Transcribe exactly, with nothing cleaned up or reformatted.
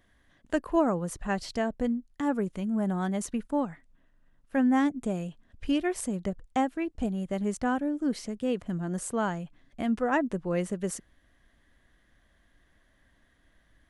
The quarrel was patched up and everything went on as before. From that day, Peter saved up every penny that his daughter Lucia gave him on the sly and bribed the boys of his